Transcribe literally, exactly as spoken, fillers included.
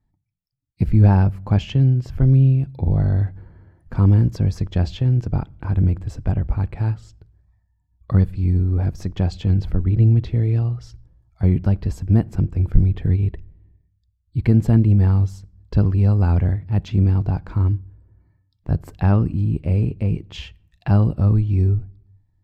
If you have questions for me or comments or suggestions about how to make this a better podcast, or if you have suggestions for reading materials, or you'd like to submit something for me to read, you can send emails to leahlowder at gmail dot com. That's L E A H L O U